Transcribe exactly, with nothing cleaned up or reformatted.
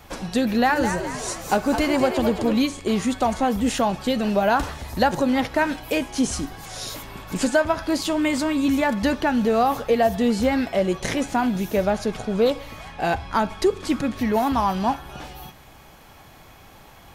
deux glaces à côté des voitures de police et juste en face du chantier. Donc voilà, la première cam est ici. Il faut savoir que sur maison il y a deux cams dehors et la deuxième elle est très simple vu qu'elle va se trouver euh, un tout petit peu plus loin normalement.